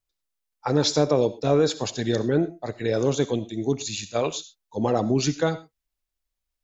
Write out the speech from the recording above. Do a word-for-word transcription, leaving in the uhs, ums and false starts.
Han estat adoptades posteriorment per creadors de continguts digitals com ara música,